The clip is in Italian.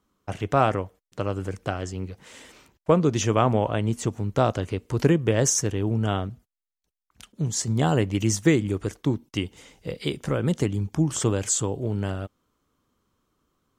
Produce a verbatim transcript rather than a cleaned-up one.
al riparo dall'advertising. Quando dicevamo a inizio puntata che potrebbe essere una, un segnale di risveglio per tutti eh, e probabilmente l'impulso verso un